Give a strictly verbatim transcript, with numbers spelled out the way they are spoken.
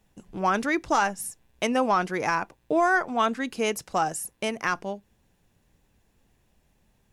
Wondery Plus in the Wondery app or Wondery Kids Plus in Apple